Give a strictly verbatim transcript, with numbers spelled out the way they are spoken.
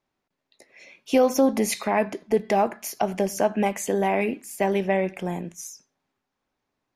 He also described the ducts of the submaxillary salivary glands.